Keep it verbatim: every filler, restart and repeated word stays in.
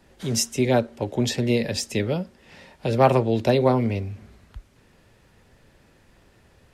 instigat pel conseller Esteve, es va revoltar igualment.